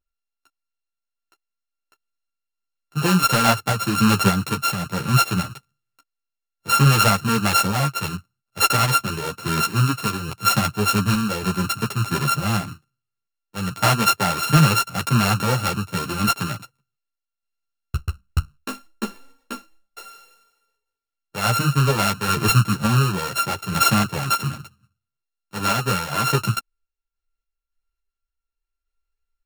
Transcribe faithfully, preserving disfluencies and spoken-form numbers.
Then turn off by keeping the drum kit sample instrument. As soon as I've made my selection, a status window appears indicating that the samples are being loaded into the computer's RAM. When the progress bar is finished, I can now go ahead and play the instrument. Browsing through the library isn't the only way of selecting a sample instrument. The library also contains